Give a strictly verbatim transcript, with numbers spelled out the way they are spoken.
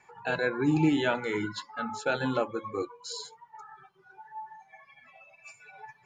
at a really young age and fell in love with books.